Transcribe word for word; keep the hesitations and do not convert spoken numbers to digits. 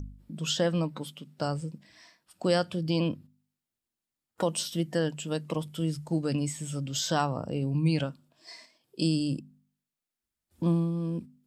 душевна пустота, в която един по-чувствителен човек просто изгубен и се задушава и умира. И м-